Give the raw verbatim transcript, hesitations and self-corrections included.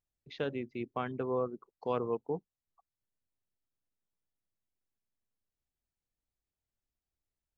शिक्षा दी थी पांडवों और कौरवों को?